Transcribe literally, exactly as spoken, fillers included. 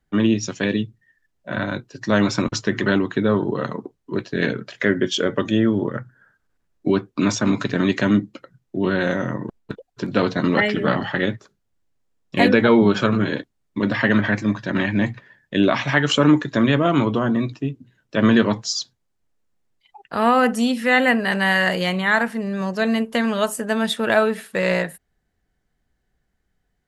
تعملي سفاري، آه، تطلعي مثلا وسط الجبال وكده و- وت- وتركبي بيتش باجي، ومثلا ممكن تعملي كامب وتبدأوا تعملوا أكل بقى ايوه، وحاجات. يعني حلو ده جو قوي. شرم. وده حاجة من الحاجات اللي ممكن تعمليها هناك. اللي أحلى حاجة في شرم ممكن تعمليها بقى موضوع إن أنت تعملي غطس. اه دي فعلا انا يعني اعرف ان الموضوع ان انت تعمل غطس ده مشهور قوي في